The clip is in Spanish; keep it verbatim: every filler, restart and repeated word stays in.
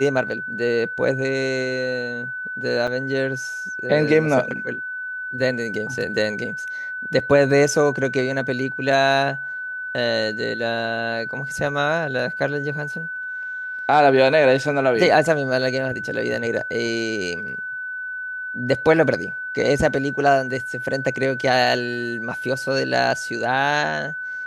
Sí, de Marvel. Después de, de Avengers, eh, Endgame no sé no. cuál fue el- de Endgames, eh, de Endgames. Después de eso creo que vi una película eh, de la... ¿Cómo es que se llamaba? La de Scarlett Johansson. Ah, la Viuda Negra, esa no la Sí, vi. a esa misma, la que me has dicho, La Vida Negra. Eh, después lo perdí. Que esa película donde se enfrenta creo que al mafioso de la ciudad.